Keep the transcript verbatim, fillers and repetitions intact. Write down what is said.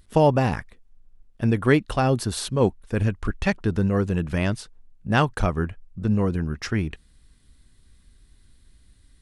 fall back, and the great clouds of smoke that had protected the northern advance now covered the northern retreat.